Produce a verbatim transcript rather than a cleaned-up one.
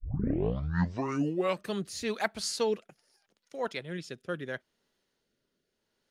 Very welcome to episode forty. I nearly said thirty there.